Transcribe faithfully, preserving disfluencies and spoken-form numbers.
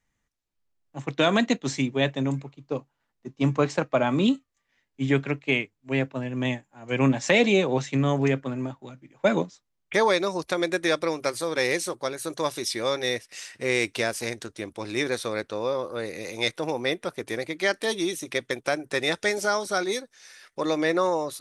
afortunadamente, pues sí, voy a tener un poquito de tiempo extra para mí y yo creo que voy a ponerme a ver una serie o si no, voy a ponerme a jugar videojuegos. Qué bueno, justamente te iba a preguntar sobre eso. ¿Cuáles son tus aficiones? Eh, ¿qué haces en tus tiempos libres? Sobre todo eh, en estos momentos que tienes que quedarte allí. Si que penta- tenías pensado salir, por lo menos